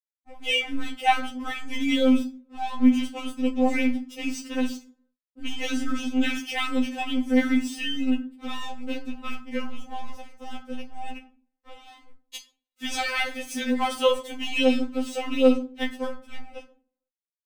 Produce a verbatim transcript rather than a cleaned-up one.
Okay, for my Captain Bright videos, uh, we just posted a boring taste test. Because there is a next challenge coming very soon, um, that did not go as well as I thought that it would. Um, because I, I consider myself to be a, a soda expert, and